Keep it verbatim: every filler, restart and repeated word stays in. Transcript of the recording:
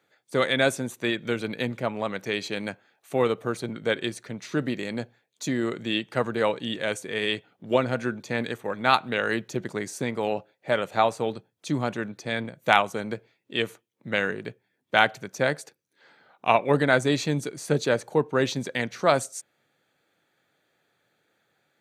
So in essence, the, there's an income limitation for the person that is contributing to the Coverdell E S A. One hundred ten if we're not married, typically single head of household. Two hundred ten thousand if married. Back to the text. Uh, organizations such as corporations and trusts